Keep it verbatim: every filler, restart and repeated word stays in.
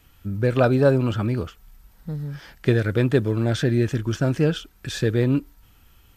ver la vida de unos amigos, uh-huh. que de repente, por una serie de circunstancias, se ven